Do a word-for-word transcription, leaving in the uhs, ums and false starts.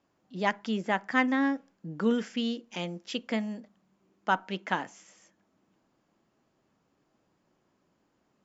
Yakizakana Kulfi and Chicken Paprikas